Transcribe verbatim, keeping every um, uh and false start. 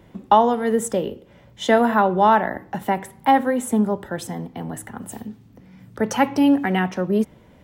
all over the state show how water affects every single person in Wisconsin. Protecting our natural resources